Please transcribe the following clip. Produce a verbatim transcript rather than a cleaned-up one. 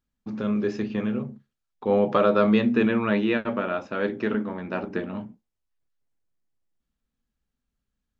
gustan de ese género, como para también tener una guía para saber qué recomendarte, ¿no?